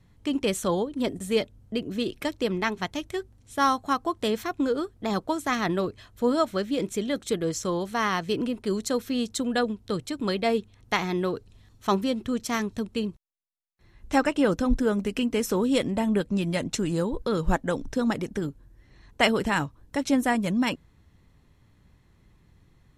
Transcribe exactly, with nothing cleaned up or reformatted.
Kinh tế số nhận diện, định vị các tiềm năng và thách thức do Khoa Quốc tế Pháp ngữ, Đại học Quốc gia Hà Nội phối hợp với Viện Chiến lược chuyển đổi số và Viện Nghiên cứu Châu Phi Trung Đông tổ chức mới đây tại Hà Nội. Phóng viên Thu Trang thông tin. Theo cách hiểu thông thường thì kinh tế số hiện đang được nhìn nhận chủ yếu ở hoạt động thương mại điện tử. Tại hội thảo, các chuyên gia nhấn mạnh